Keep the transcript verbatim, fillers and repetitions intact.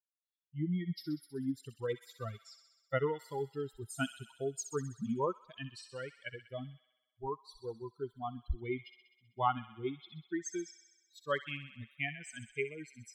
Union troops were used to break strikes. Federal soldiers were sent to Cold Springs, New York to end a strike at a gun works where workers wanted to wage wanted wage increases. Striking mechanists and tailors in